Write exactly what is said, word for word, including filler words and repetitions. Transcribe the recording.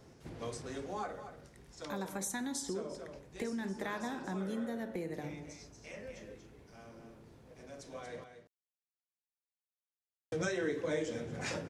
A la façana sud té una entrada amb llinda de pedra. Familiar equation.